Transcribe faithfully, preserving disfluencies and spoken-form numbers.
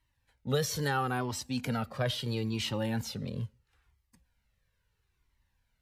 Listen now, and I will speak, and I'll question you, and you shall answer me.